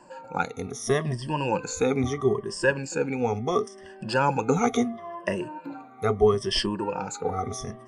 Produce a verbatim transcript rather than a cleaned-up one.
Like in the seventies, you want to go in the seventies, you go with the seventy, seventy-one Bucks. John McGlockin, hey, that boy is a shooter with Oscar Robertson.